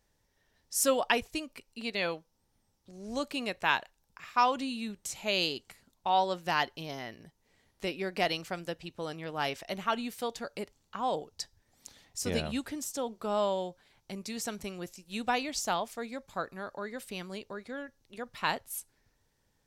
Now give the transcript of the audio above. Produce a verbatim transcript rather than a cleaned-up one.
So I think, you know, looking at that, how do you take all of that in that you're getting from the people in your life, and how do you filter it out so yeah. that you can still go and do something with you by yourself or your partner or your family or your, your pets